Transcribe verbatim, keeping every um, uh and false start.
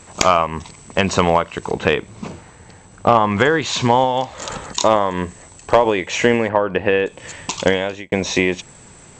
um, and some electrical tape. Um, very small, um, probably extremely hard to hit. I mean, as you can see, it's